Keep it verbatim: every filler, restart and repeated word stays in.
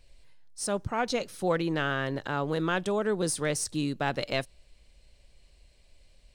So Project forty-nine, uh, when my daughter was rescued by the F